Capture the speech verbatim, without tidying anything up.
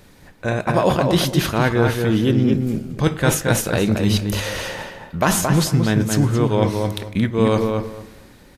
Äh, aber auch an dich die Frage für jeden Podcast-Gast eigentlich. Was müssen meine Zuhörer über